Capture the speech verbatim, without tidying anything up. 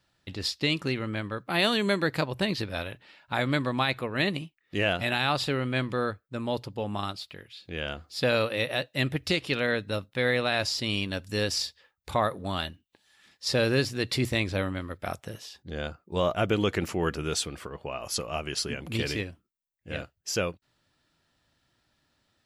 I distinctly remember, I only remember a couple things about it. I remember Michael Rennie. Yeah. And I also remember the multiple monsters. Yeah. So uh, in particular, the very last scene of this part one. So those are the two things I remember about this. Yeah. Well, I've been looking forward to this one for a while. So obviously I'm kidding. Me too. Yeah. yeah. So